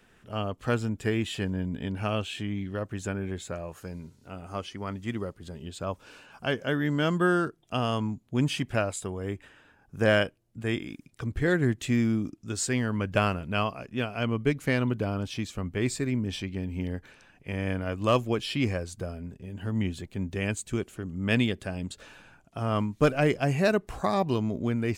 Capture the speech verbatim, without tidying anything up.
uh, presentation and, and how she represented herself and uh, how she wanted you to represent yourself. I, I remember um, when she passed away that they compared her to the singer Madonna. Now, you know, I'm a big fan of Madonna. She's from Bay City, Michigan here, and I love what she has done in her music and danced to it for many a times. Um, but I, I had a problem when they